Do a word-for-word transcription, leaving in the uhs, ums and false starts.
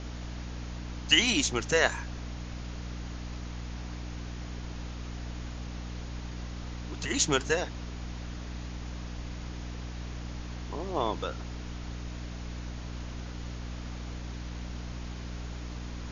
تعيش مرتاح وتعيش مرتاح. اه بقى.